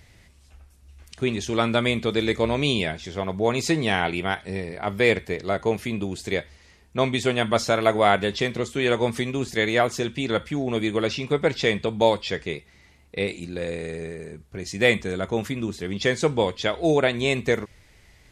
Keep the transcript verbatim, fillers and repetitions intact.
Quindi sull'andamento dell'economia ci sono buoni segnali, ma eh, avverte la Confindustria, non bisogna abbassare la guardia. Il centro studi della Confindustria rialza il P I L a più uno virgola cinque per cento. Boccia, che è il eh, presidente della Confindustria, Vincenzo Boccia, ora niente